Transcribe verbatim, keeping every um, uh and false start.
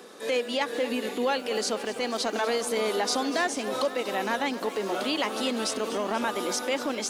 Este viaje virtual que les ofrecemos a través de las ondas en COPE Granada, en COPE Motril, aquí en nuestro programa del espejo, en este